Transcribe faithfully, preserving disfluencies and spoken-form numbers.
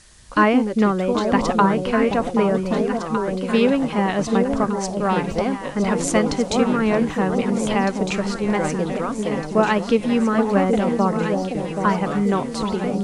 I acknowledge that I carried off Leoline, viewing her as my promised bride, and have sent her to my own home in the care of a trusty messenger, where I give you my word of honour, I have not been